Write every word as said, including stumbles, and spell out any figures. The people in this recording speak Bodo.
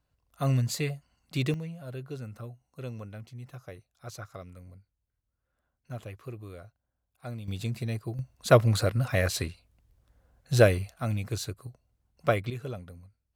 आं मोनसे दिदोमै आरो गोजोनथाव रोंमोनदांथिनि थाखाय आसा खालामदोंमोन, नाथाय फोरबोआ आंनि मिजिंथिनायखौ जाफुंसारनो हायासै, जाय आंनि गोसोखौ बायग्लिहोलांदोंमोन।